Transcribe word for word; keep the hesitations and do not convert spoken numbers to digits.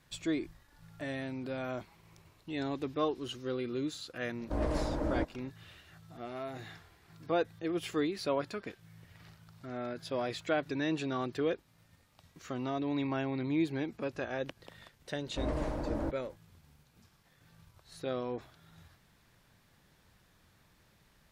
street, and uh, you know, the belt was really loose and it's cracking, uh, but it was free, so I took it. Uh, so I strapped an engine onto it for not only my own amusement, but to add tension to the belt. So